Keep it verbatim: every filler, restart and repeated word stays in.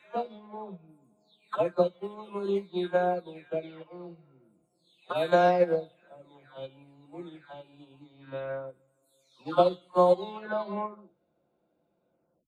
وتكون الجبال كالعهن ولا يسأل حميم حميما يبصرونهم